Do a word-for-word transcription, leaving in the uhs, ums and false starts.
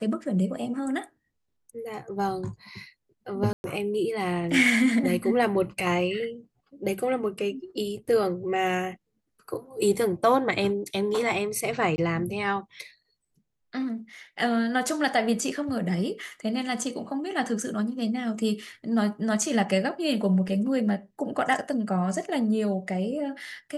cái bước chuẩn đấy của em hơn á. Dạ vâng. Vâng, em nghĩ là đấy cũng là một cái đấy cũng là một cái ý tưởng mà cũng ý tưởng tốt mà em em nghĩ là em sẽ phải làm theo. Ừ. Ờ, nói chung là tại vì chị không ở đấy, thế nên là chị cũng không biết là thực sự nó như thế nào. Thì nó nó chỉ là cái góc nhìn của một cái người mà cũng có đã từng có rất là nhiều cái cái